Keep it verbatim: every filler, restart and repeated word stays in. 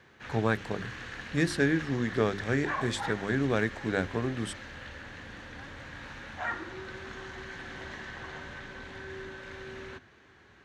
کمک کنه. یه سری رویدادهای اجتماعی رو برای کودکان و دوست